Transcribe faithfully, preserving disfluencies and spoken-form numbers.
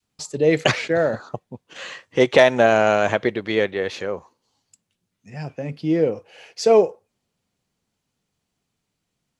today for sure. Hey, Ken, uh, happy to be at your show. Yeah, thank you. So